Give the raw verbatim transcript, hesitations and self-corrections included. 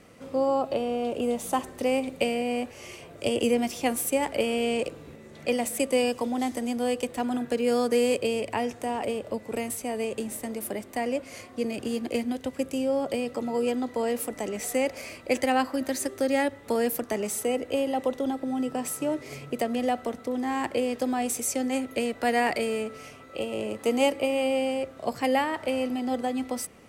Eh, y desastres eh, eh, y de emergencia eh, en las siete comunas, entendiendo de que estamos en un periodo de eh, alta eh, ocurrencia de incendios forestales y, en, y es nuestro objetivo eh, como gobierno poder fortalecer el trabajo intersectorial, poder fortalecer eh, la oportuna comunicación y también la oportuna eh, toma de decisiones eh, para eh, eh, tener eh, ojalá el menor daño posible.